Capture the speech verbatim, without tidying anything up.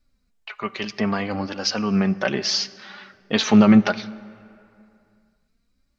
Yo creo que el tema, digamos, de la salud mental es, es fundamental.